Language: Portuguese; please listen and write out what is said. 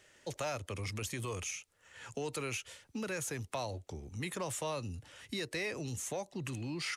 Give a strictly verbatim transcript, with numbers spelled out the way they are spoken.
Voltar para os bastidores. Outras merecem palco, microfone e até um foco de luz